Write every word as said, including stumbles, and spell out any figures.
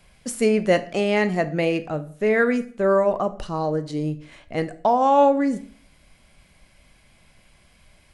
Received that Anne had made a very thorough apology and all